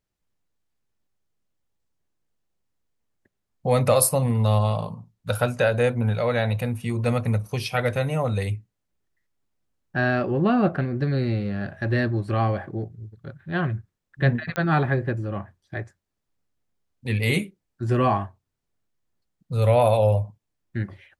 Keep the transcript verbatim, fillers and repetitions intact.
هو انت اصلا آه، دخلت اداب من الاول، يعني كان في قدامك انك تخش حاجة تانية ولا ايه؟ آه والله كان قدامي آه، آداب وزراعة وحقوق يعني. كانت مم. تقريبا أعلى حاجة كانت زراعة ساعتها. الايه؟ زراعة. زراعة، اه. مم.